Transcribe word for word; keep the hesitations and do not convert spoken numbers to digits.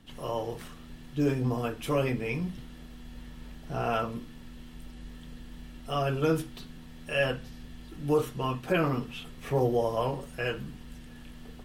of doing my training, um, I lived at with my parents for a while, and